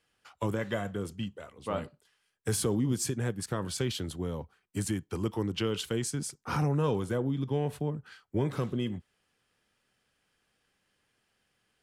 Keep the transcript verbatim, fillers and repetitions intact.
oh, that guy does beat battles, right? right? And so we would sit and have these conversations. Well, is it the look on the judge's faces? I don't know. Is that what we're going for? One company